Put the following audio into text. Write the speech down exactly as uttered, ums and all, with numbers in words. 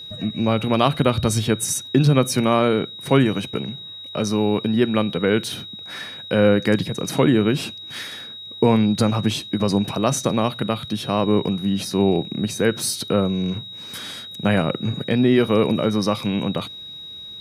mal drüber nachgedacht, dass ich jetzt international volljährig bin. Also in jedem Land der Welt äh, gelte ich jetzt als volljährig. Und dann habe ich über so ein paar Laster nachgedacht, die ich habe und wie ich so mich selbst ähm, naja, ernähre und all so Sachen und dachte,